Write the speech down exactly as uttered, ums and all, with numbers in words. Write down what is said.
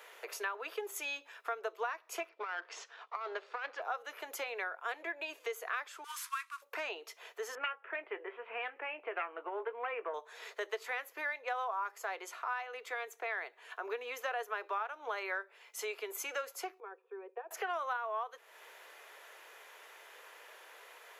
Now we can see from the black tick marks on the front of the container underneath this actual swipe of paint, this is not printed, this is hand painted on the golden label, that the transparent yellow oxide is highly transparent. I'm going to use that as my bottom layer so you can see those tick marks through it. That's going to allow all the